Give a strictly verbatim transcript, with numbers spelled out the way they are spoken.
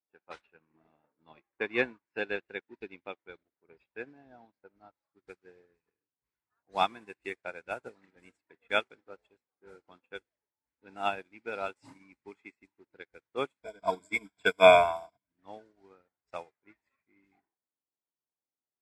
ce facem noi. Experiențele trecute din parcurile bucureștene au însemnat sute de oameni de fiecare dată, unii veniți special pentru acest concert în aer liber, alții pur și simplu trecători, auzind ceva nou s-au oprit și